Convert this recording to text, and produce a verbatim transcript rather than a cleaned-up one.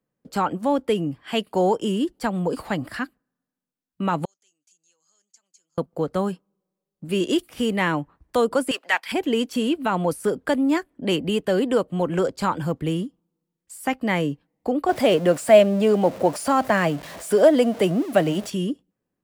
chọn vô tình hay cố ý trong mỗi khoảnh khắc. Mà vô tình thì nhiều hơn trong trường hợp của tôi. Vì ít khi nào tôi có dịp đặt hết lý trí vào một sự cân nhắc để đi tới được một lựa chọn hợp lý. Sách này cũng có thể được xem như một cuộc so tài giữa linh tính và lý trí.